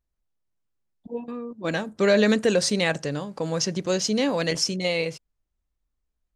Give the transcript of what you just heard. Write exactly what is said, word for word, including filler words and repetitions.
Uh, Bueno, probablemente los cine arte, ¿no? Como ese tipo de cine o en el cine.